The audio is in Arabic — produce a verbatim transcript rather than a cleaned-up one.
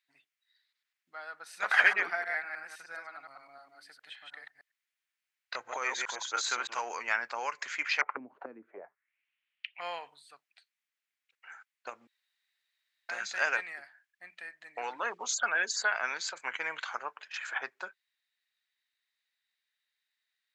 ب- بس طب نفس كل حلو. حاجة يعني، أنا لسه زي ما أنا ما, ما, ما سبتش مكاني. طب كويس كويس بس بتطو... يعني طورت فيه بشكل مختلف يعني. اه بالظبط. طب انت ايه هسألك الدنيا انت ايه الدنيا والله بص انا لسه انا لسه في مكاني، متحركتش في حتة